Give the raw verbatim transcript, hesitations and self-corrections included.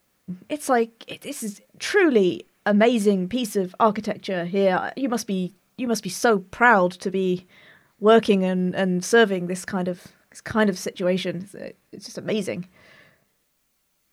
It's like, this is truly amazing piece of architecture here. You must be you must be so proud to be working and, and serving this kind of this kind of situation. It's, it's just amazing.